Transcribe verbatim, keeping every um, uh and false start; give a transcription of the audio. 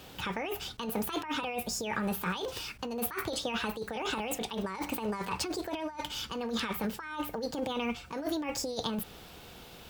covers and some sidebar headers here on the side. And then this last page here has the glitter headers, which I love because I love that chunky glitter look. And then we have some flags, a weekend banner, a movie marquee, and